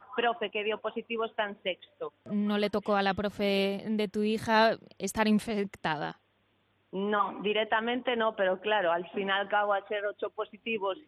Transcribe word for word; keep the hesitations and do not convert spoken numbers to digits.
profe que dio positivo está en sexto. ¿No le tocó a la profe de tu hija estar infectada? No, directamente no, pero claro, al fin y al cabo, al ser ocho positivos